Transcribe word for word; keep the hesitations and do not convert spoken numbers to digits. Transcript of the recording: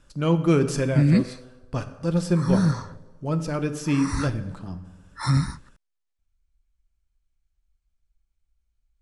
No good, said Athos, mm-hmm. but let us embark. Once out at sea, let him come.